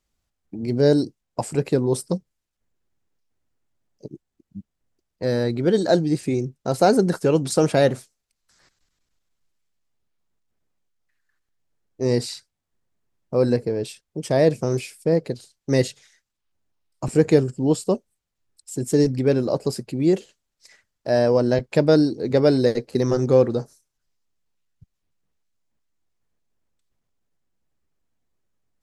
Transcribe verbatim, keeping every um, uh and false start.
جبال افريقيا الوسطى. آه جبال الألب دي فين؟ اصل عايز ادي اختيارات بس انا مش عارف. ماشي. هقول لك يا باشا مش عارف، انا مش فاكر. ماشي. افريقيا الوسطى، سلسلة جبال الأطلس الكبير، آه ولا جبل جبل كليمانجارو ده.